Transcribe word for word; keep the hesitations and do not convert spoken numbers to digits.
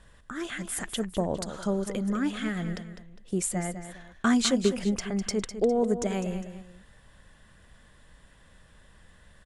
"I had such a ball to hold in my hand," he said. "I should be contented all the day."